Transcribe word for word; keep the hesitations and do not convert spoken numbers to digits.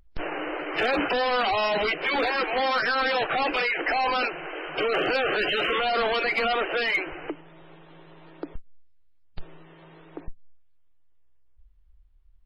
ten four, uh, we do have more aerial companies coming to assist. It's just a matter of when they get on the scene.